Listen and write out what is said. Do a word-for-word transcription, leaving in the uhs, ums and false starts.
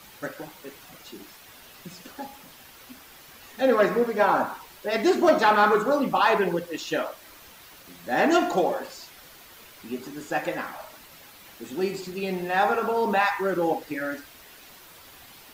right off the touches. Anyways, moving on. At this point in time, I was really vibing with this show. Then, of course, we get to the second hour, which leads to the inevitable Matt Riddle appearance.